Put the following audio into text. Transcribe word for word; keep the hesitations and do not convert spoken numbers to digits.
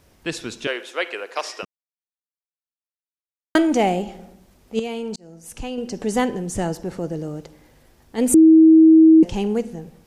This was Job's regular custom. One day, the angels came to present themselves before the Lord, and came with them.